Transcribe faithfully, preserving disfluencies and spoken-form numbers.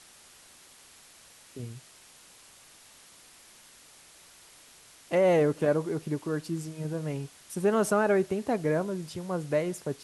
Sim. É, eu quero, eu queria o cortezinho também. Pra você ter noção, era oitenta gramas e tinha umas dez fatias.